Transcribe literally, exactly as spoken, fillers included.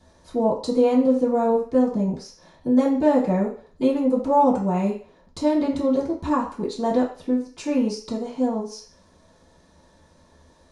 to walk to the end of the row of buildings, and then Burgo, leaving the broad way, turned into a little path which led up through the trees to the hills.